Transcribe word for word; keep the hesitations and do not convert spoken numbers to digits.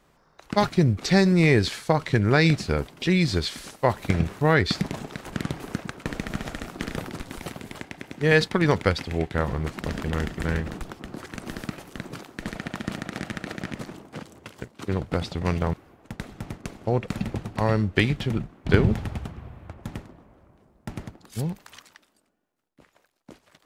Fucking ten years fucking later. Jesus fucking Christ. Yeah, it's probably not best to walk out in the fucking opening. It's probably not best to run down. Hold R M B to build? What?